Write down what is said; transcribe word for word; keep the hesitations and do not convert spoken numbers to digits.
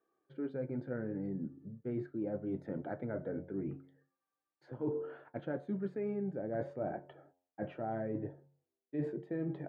first or second turn in basically every attempt. I think I've done three. So I tried Super Saiyans, I got slapped. I tried this attempt,